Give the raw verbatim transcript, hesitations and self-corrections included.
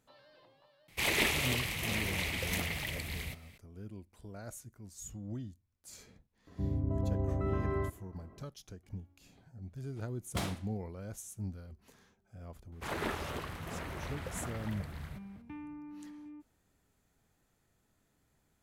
A little classical suite which I created for my touch technique, and this is how it sounds more or less, and uh, afterwards I'll show you some tricks. Um,